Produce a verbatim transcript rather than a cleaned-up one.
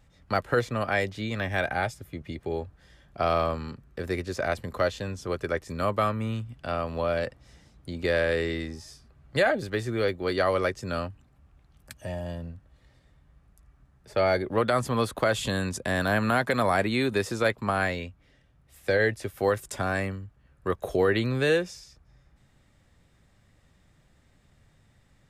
my personal I G, and I had asked a few people um, if they could just ask me questions, what they'd like to know about me, um, what you guys, yeah, just basically like what y'all would like to know. And so I wrote down some of those questions, and I'm not going to lie to you, this is like my third to fourth time recording this.